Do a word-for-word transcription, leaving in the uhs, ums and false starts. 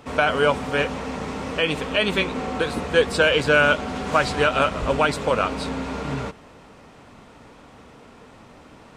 battery off of it, anything, anything that's, that uh, is a, basically a, a waste product.